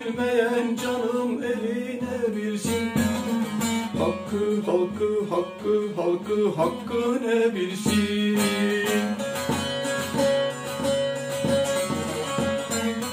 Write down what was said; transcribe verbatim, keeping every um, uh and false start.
Bilmeyen canım eline bilsin. Hakkı halkı hakkı halkı hakkı ne bilsin.